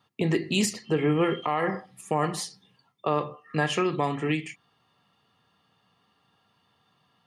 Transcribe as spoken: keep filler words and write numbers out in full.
In the east, the River Aar forms a natural boundary.